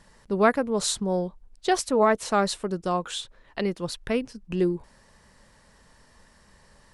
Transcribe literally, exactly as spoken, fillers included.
The wagon was small, just the right size for the dogs, and it was painted blue.